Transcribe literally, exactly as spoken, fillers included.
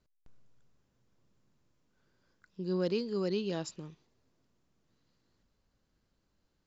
говори говори ясно